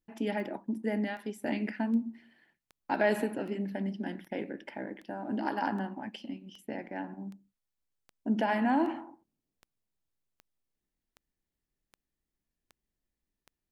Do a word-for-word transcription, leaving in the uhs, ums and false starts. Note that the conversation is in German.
die halt auch sehr nervig sein kann. Aber er ist jetzt auf jeden Fall nicht mein Favorite Character. Und alle anderen mag ich eigentlich sehr gerne. Und deiner?